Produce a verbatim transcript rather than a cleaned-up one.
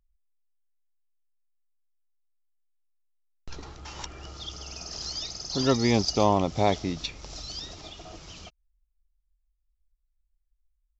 We're going to be installing a package